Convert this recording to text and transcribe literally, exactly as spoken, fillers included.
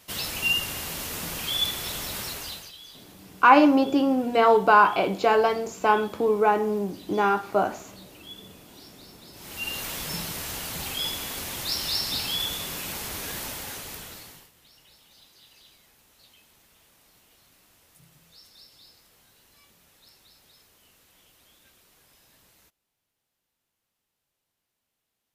I am meeting Melba at Jalan Sampurna first.